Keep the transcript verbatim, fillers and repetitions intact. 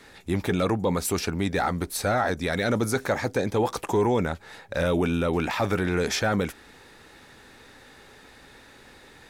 يمكن لربما السوشيال ميديا عم بتساعد. يعني أنا بتذكر حتى أنت وقت كورونا والحظر الشامل